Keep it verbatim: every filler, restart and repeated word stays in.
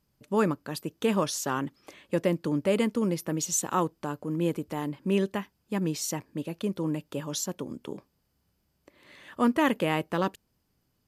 voimakkaasti kehossaan, joten tunteiden tunnistamisessa auttaa, kun mietitään, miltä ja missä mikäkin tunne kehossa tuntuu. On tärkeää, että lapsi